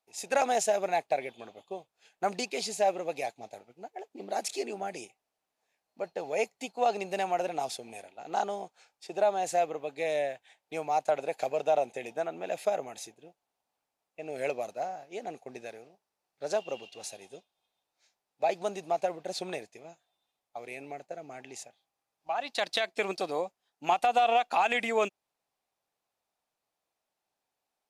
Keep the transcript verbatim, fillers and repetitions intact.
ಸಿದ್ದರಾಮಯ್ಯ ಸಾಹೇಬ್ರನ್ನ ಯಾಕೆ ಟಾರ್ಗೆಟ್ ಮಾಡಬೇಕು? ನಮ್ಮ ಡಿ ಕೆ ಶಿ ಸಾಹೇಬ್ರ ಬಗ್ಗೆ ಯಾಕೆ ಮಾತಾಡ್ಬೇಕು? ನಾಳೆ ನಿಮ್ಮ ರಾಜಕೀಯ ನೀವು ಮಾಡಿ, ಬಟ್ ವೈಯಕ್ತಿಕವಾಗಿ ನಿಂದನೆ ಮಾಡಿದ್ರೆ ನಾವು ಸುಮ್ಮನೆ ಇರಲ್ಲ. ನಾನು ಸಿದ್ದರಾಮಯ್ಯ ಸಾಹೇಬ್ರ ಬಗ್ಗೆ ನೀವು ಮಾತಾಡಿದ್ರೆ ಖಬರ್ದಾರ್ ಅಂತ ಹೇಳಿದ್ದೆ, ನನ್ನ ಮೇಲೆ ಎಫ್ ಐ ಆರ್ ಮಾಡಿಸಿದ್ರು. ಏನು ಹೇಳಬಾರ್ದಾ? ಏನು ಅಂದ್ಕೊಂಡಿದ್ದಾರೆ ಇವರು? ಪ್ರಜಾಪ್ರಭುತ್ವ ಸರ್ ಇದು. ಬಾಯಿಗೆ ಬಂದಿದ್ದು ಮಾತಾಡ್ಬಿಟ್ರೆ ಸುಮ್ಮನೆ ಇರ್ತೀವ? ಅವ್ರು ಏನು ಮಾಡ್ತಾರೆ ಮಾಡಲಿ ಸರ್. ಭಾರಿ ಚರ್ಚೆ ಆಗ್ತಿರುವಂಥದ್ದು ಮತದಾರರ ಕಾಲಿಡಿಯುವಂಥ